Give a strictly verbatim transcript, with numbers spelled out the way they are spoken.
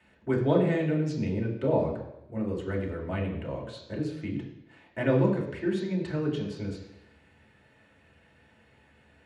With one hand on his knee and a dog, one of those regular mining dogs, at his feet, and a look of piercing intelligence in his